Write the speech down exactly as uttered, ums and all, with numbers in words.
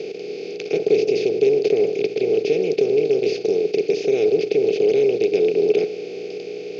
A questi subentrò il primogenito Nino Visconti, che sarà l'ultimo sovrano di Gallura.